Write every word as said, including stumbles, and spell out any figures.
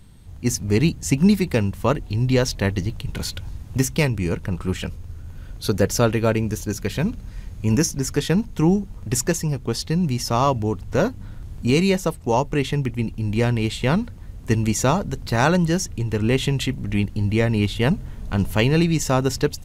is very significant for India's strategic interest. This can be your conclusion. So that's all regarding this discussion. In this discussion, through discussing a question, we saw about the areas of cooperation between India and ASEAN. Then we saw the challenges in the relationship between India and ASEAN. And finally, we saw the steps